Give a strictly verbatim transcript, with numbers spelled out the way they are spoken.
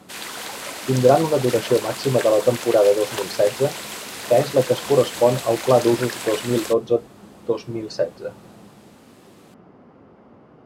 Tindran una duració màxima de la temporada dos mil setze, que és la que es correspon al Pla d'Usos dos mil dotze dos mil setze.